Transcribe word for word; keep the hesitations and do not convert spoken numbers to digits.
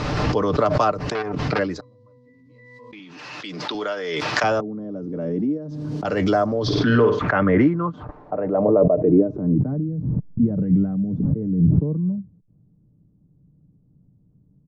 Por otra parte, realizamos mantenimiento y pintura de cada una de las graderías, arreglamos los camerinos, arreglamos las baterías sanitarias y arreglamos el entorno